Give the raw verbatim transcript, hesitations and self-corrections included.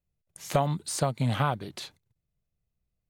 thumb-sucking habit.